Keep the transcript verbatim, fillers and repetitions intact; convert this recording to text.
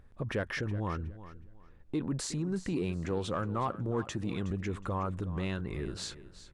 Objection one. It would seem that the angels are not more to the image of God than man is.